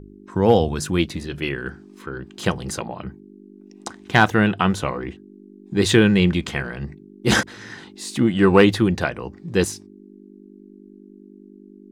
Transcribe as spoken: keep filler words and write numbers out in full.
Parole was way too severe for killing someone. Catherine, I'm sorry. They should have named you Karen. You're way too entitled. This